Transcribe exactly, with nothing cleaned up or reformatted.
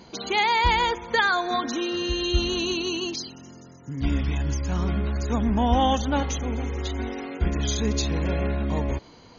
się stało dziś? Nie wiem sam, co można czuć, gdy życie obok.